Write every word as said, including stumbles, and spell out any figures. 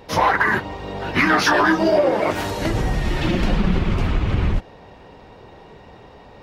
Find me! Here's your reward!